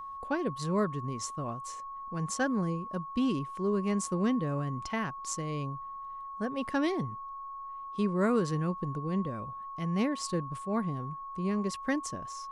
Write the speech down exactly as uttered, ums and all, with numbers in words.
quite absorbed in these thoughts, when suddenly a bee flew against the window and tapped, saying, "Let me come in." He rose and opened the window, and there stood before him the youngest princess,